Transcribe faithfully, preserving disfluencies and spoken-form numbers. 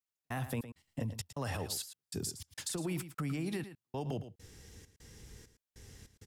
staffing, and telehealth services. So we've created a global